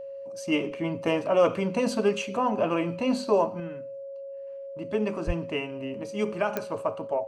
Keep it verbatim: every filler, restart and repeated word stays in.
Sì, è più intenso. Allora, più intenso del Qigong? Allora, intenso, mh, dipende cosa intendi. Nel sen- Io Pilates l'ho fatto poco.